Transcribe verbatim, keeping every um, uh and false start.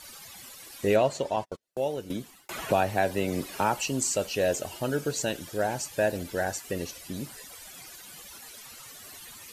They also offer quality by having options such as one hundred percent grass-fed and grass-finished beef,